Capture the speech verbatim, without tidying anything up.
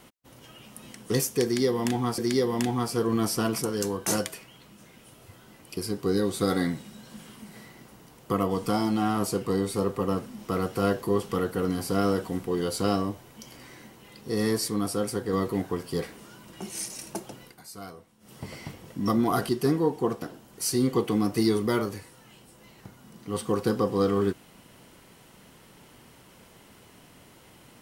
Este día vamos a hacer, día vamos a hacer una salsa de aguacate que se puede usar en, para botana, se puede usar para, para tacos, para carne asada, con pollo asado. Es una salsa que va con cualquier asado. Vamos, aquí tengo corta cinco tomatillos verdes. Los corté para poderlos licuar.